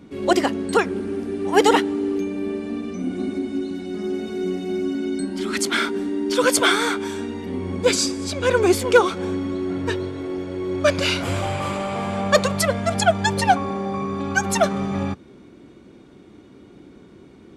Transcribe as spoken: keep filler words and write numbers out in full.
어디가? 돌! 왜 돌아? 들어가지 마! 들어가지 마! 야, 시, 신발은 왜 숨겨? 아, 안 돼! 아, 눕지 마! 눕지 마! 눕지 마! 눕지 마!